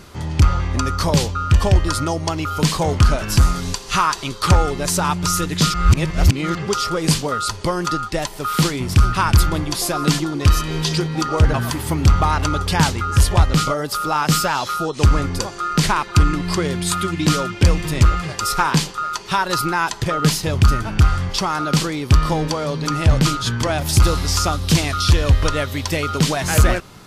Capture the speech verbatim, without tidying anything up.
In the cold, cold is no money for cold cuts. Hot and cold, that's opposite extreme. That's weird. Which way is worse? Burn to death or freeze? Hot's when you selling units. Strictly word up, free from the bottom of Cali. That's why the birds fly south for the winter. Cop a new crib, studio built in. It's hot, hot as not Paris Hilton. Trying to breathe a cold world, inhale each breath. Still the sun can't chill, but every day the west set.